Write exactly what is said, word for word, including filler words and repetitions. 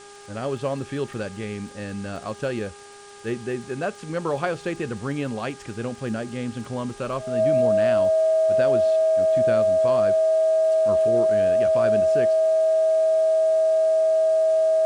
And I was on the field for that game, and uh, I'll tell you, they, they and that's, remember, Ohio State, they had to bring in lights because they don't play night games in Columbus that often. They do more now, but that was you know, two thousand five, or four, uh, yeah, five into six.